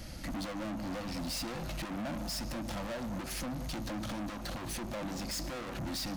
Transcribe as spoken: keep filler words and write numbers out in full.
que nous avons en pouvoir judiciaire actuellement, c'est un travail de fond qui est en train d'être fait par les experts de ces